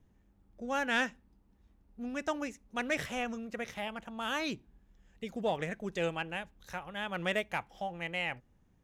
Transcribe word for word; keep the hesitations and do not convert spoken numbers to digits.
กูว่านะมึงไม่ต้องไปมันไม่แคร์มึงจะไปแคร์มันทำไมนี่กูบอกเลยถ้ากูเจอมันนะคราวหน้ามันไม่ได้กลับห้องแน่ๆ